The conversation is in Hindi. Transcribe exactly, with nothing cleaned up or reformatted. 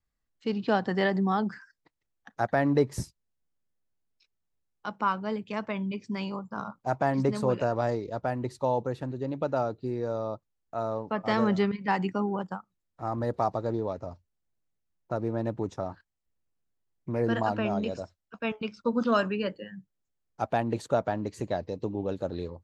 फिर क्या होता है तेरा दिमाग? अपेंडिक्स। अब पागल है क्या? अपेंडिक्स नहीं होता। किसने अपेंडिक्स होता बोला? है भाई, अपेंडिक्स का ऑपरेशन तुझे नहीं पता कि अ, अ, पता है अगर। मुझे, मेरी दादी का हुआ था। हाँ मेरे पापा का भी हुआ था, तभी मैंने पूछा, मेरे पर दिमाग में आ गया था। अपेंडिक्स, अपेंडिक्स को कुछ और भी कहते हैं। अपेंडिक्स को अपेंडिक्स ही कहते हैं, तो गूगल कर लियो।